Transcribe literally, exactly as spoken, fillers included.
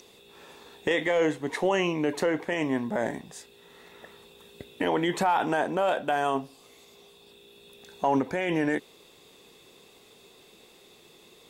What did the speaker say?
It goes between the two pinion bearings. And when you tighten that nut down on the pinion, it